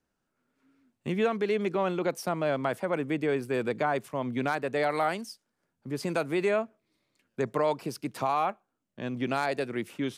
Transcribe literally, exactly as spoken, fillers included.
If you don't believe me, go and look at some, uh, my favorite video is the, the guy from United Airlines. Have you seen that video? They broke his guitar, and United refused